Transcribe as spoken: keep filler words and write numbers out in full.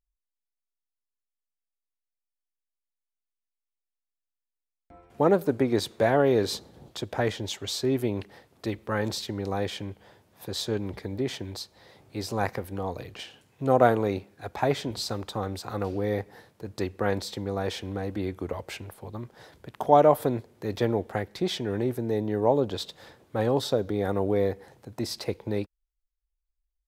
One of the biggest barriers to patients receiving deep brain stimulation for certain conditions is lack of knowledge. Not only are patients sometimes unaware that deep brain stimulation may be a good option for them, but quite often their general practitioner and even their neurologist may also be unaware that this technique